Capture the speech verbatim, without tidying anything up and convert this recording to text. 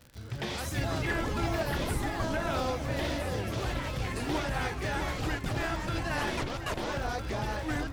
What I got, remember that. What I got, remember